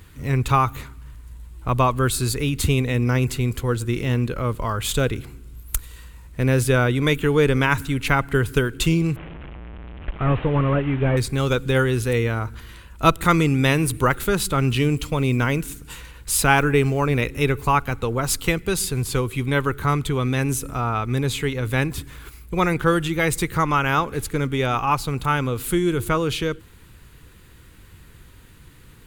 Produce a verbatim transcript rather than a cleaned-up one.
and talk about verses eighteen and nineteen towards the end of our study. And as uh, you make your way to Matthew chapter thirteen, I also want to let you guys know that there is a uh, upcoming men's breakfast on June twenty-ninth, Saturday morning at eight o'clock at the West Campus. And so if you've never come to a men's uh, ministry event, I want to encourage you guys to come on out. It's going to be an awesome time of food, of fellowship.